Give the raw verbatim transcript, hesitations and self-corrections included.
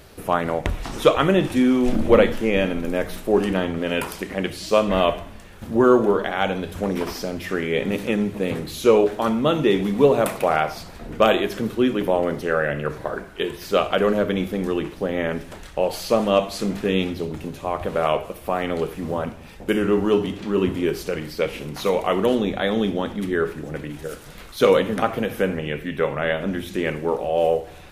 Final. So I'm going to do what I can in the next forty-nine minutes to kind of sum up where we're at in the twentieth century and in things. So on Monday we will have class, but it's completely voluntary on your part. It's uh, I don't have anything really planned. I'll sum up some things and we can talk about the final if you want, but it'll really be, really be a study session. So I would only I only want you here if you want to be here. So and you're not going to offend me if you don't. I understand we're all